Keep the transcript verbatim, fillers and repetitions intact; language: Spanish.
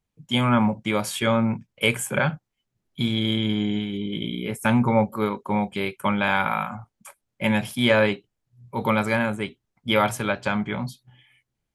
tienen una motivación extra y están como que, como que con la energía de, o con las ganas de llevarse la Champions.